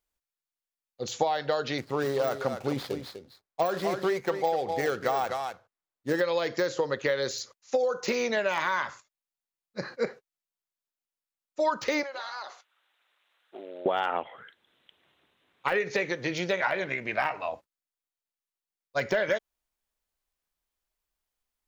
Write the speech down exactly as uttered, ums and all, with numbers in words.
Let's find R G three uh, completions. R G three, com oh, dear God. God. You're going to like this one, McKinnis. fourteen and a half. fourteen and a half. Wow. I didn't think it, did you think, I didn't think it'd be that low. Like, they're, they're